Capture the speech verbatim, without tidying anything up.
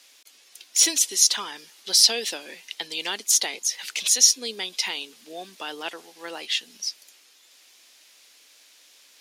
Since this time, Lesotho and the United States have consistently maintained warm bilateral relations.